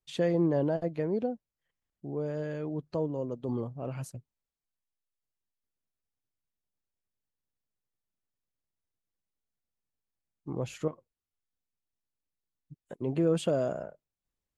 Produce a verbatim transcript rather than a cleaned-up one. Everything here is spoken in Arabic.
شاي النعناع الجميلة و... والطاولة ولا الضمنة على حسب. مشروع. نجيب يا باشا